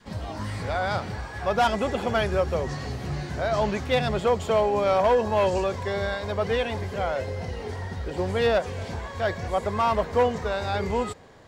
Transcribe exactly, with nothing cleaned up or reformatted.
Ja, ja. Maar daarom doet de gemeente dat ook. He, om die kermis ook zo uh, hoog mogelijk uh, in de waardering te krijgen. Dus hoe meer, kijk, wat er maandag komt en, en woensdag.